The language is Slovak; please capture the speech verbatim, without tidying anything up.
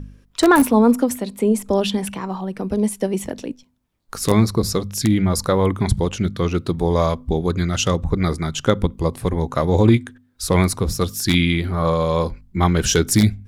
Čo má Slovensko v srdci spoločné s Kávaholikom? Poďme si to vysvetliť. Slovensko v srdci má s Kávaholikom spoločné to, že to bola pôvodne naša obchodná značka pod platformou Kávoholik. Slovensko v srdci uh, máme všetci,